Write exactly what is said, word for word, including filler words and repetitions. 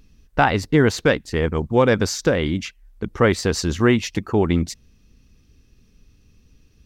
That is irrespective of whatever stage the process has reached according to